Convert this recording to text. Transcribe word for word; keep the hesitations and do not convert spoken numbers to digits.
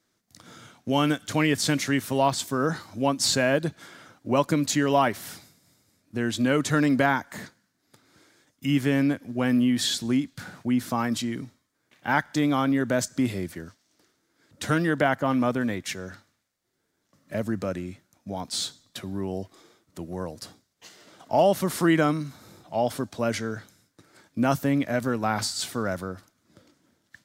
One twentieth century philosopher once said, "Welcome to your life. There's no turning back. Even when you sleep, we find you acting on your best behavior. Turn your back on Mother Nature. Everybody wants to rule the world. All for freedom, all for pleasure. Nothing ever lasts forever.